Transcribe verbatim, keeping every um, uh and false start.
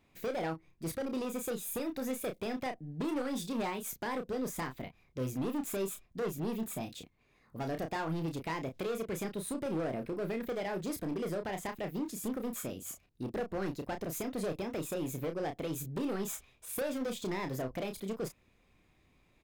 federal disponibilize seiscentos e setenta bilhões de reais para o Plano Safra dois mil e vinte e seis a dois mil e vinte e sete. O valor total reivindicado é treze por cento superior ao que o governo federal disponibilizou para a safra vinte e cinco a vinte e seis e propõe que quatrocentos e oitenta e seis vírgula três bilhões sejam destinados ao crédito de custeio.